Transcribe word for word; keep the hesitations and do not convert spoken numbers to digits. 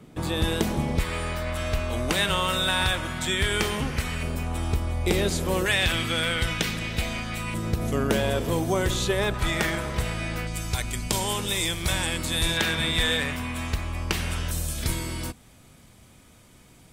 When all I would do is forever, forever worship you. I can only imagine, yeah.